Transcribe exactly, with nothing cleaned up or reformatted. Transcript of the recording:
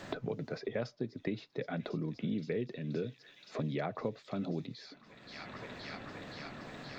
wurde das erste Gedicht der Anthologie Weltende von Jacob van Hoddis.